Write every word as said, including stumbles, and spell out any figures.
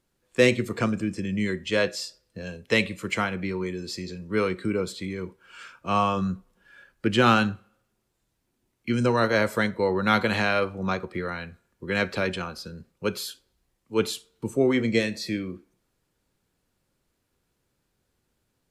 thank you for coming through to the New York Jets. Uh, thank you for trying to be a lead of the season. Really, kudos to you. Um, but, John, even though we're not going to have Frank Gore, we're not going to have well, Michael Pirine. We're going to have Ty Johnson. What's, what's before we even get into